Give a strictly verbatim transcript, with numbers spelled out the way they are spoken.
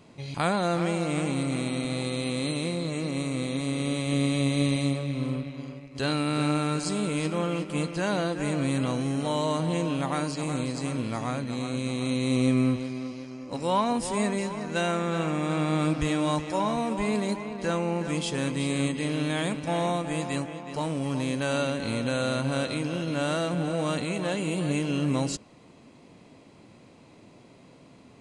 حميم تنزيل الكتاب من الله العزيز العليم غافر الذنب وقابل التوب شديد العقاب ذي الطول لا إله إلا هو إليه المصير.